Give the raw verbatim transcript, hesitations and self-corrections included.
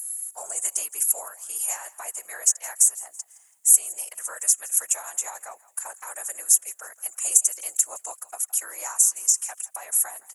Only the day before, he had, by the merest accident, seen the advertisement for John Jago cut out of a newspaper and pasted into a book of curiosities kept by a friend.